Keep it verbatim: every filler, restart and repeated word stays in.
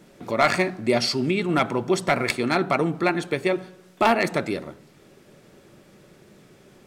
Coraje de asumir una propuesta regional para un plan especial para esta tierra.